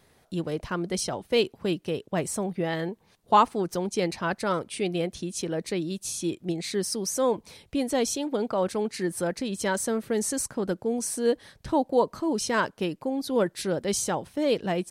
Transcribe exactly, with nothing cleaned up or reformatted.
以为他们的小费会给外送员。华府总检察长去年提起了这一起民事诉讼，并在新闻稿中指责这一家 San Francisco 的公司透过扣下给工作者的小费来